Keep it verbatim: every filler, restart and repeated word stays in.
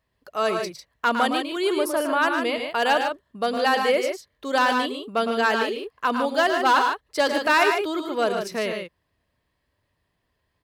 अछि आ मणिपुरी मुसलमानमे अरब, बांग्लादेशी, तुरानी, बंगाली आ मुगल वा चगताई तुर्क वर्ग छै।